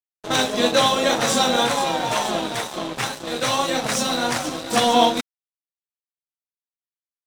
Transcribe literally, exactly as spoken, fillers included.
گدای حسنت گدای حسنت تا